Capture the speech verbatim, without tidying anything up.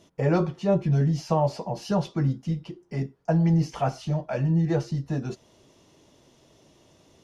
Elle obtient une licence en sciences politiques et administration à l'université de